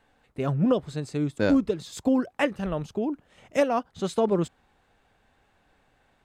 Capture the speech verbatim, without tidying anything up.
Det er hundrede procent seriøst. Ja. Uddannelse, skole, alt handler om skole. Eller så stopper du